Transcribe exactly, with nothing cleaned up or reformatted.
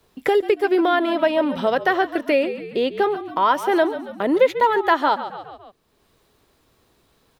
वैकल्पिकविमाने वयं भवतः कृते एकम् आसनम् अन्विष्टवन्तः।